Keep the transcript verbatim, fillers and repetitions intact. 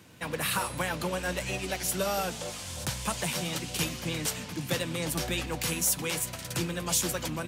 With a hot round going under eighty like a slug. Pop the hand, the K-pins. Do better mans with bait, no K-Swiss. Demon in my shoes like I'm running.